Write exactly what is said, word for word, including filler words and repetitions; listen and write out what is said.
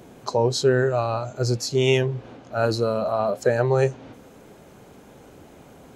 closer uh, as a team, as a uh, family.